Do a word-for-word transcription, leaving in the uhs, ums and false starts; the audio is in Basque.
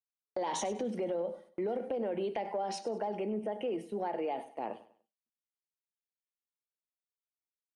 Lasaituz gero, lorpen horietako asko gal genitzake izugarri azkar.